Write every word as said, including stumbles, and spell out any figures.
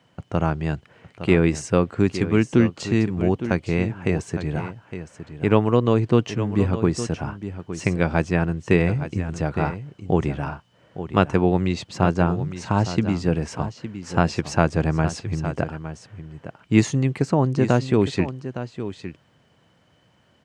더라면 깨어있어 그 집을 뚫지 못하게 하였으리라. 이러므로 너희도 준비하고 있으라. 생각하지 않은 때에 인자가 오리라. 마태복음 이십사 장 사십이 절에서 사십사 절의 말씀입니다. 예수님께서 언제 다시 오실